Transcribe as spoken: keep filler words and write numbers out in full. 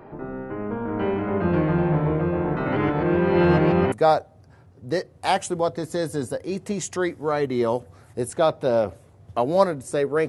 Got th actually what this is is the E T Street radial. It's got the, I wanted to say ring